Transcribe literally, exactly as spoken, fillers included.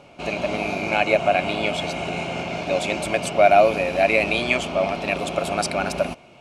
Tener también un área para niños este, de doscientos metros cuadrados de, de área de niños. Vamos a tener dos personas que van a estar